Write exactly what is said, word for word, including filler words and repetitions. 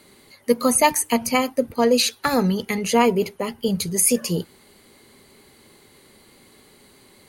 The Cossacks attack the Polish army and drive it back into the city.